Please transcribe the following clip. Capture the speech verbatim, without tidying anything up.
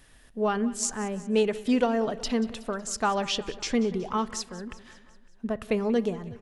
Once I made a futile attempt for a scholarship at Trinity, Oxford, but failed again.